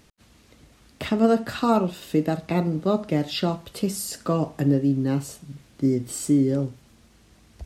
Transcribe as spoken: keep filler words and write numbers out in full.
Cafodd y corff ei ddarganfod ger siop Tesco yn y ddinas ddydd Sul.